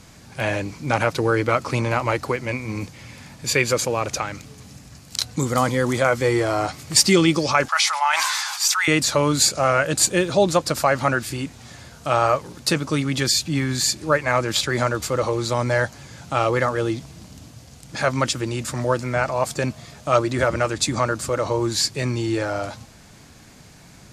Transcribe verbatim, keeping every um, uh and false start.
and not have to worry about cleaning out my equipment, and it saves us a lot of time. Moving on here, we have a uh, Steel Eagle high pressure line, three eighths hose. Uh, it's, it holds up to five hundred feet. Uh, typically we just use, right now there's three hundred foot of hose on there. Uh, we don't really have much of a need for more than that often. Uh, we do have another two hundred foot of hose in the uh,